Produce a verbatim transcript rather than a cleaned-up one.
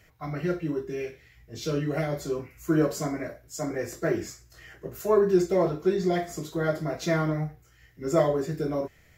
I'm gonna help you with that and show you how to free up some of that some of that space. But before we get started, please like and subscribe to my channel. And as always, hit the notification.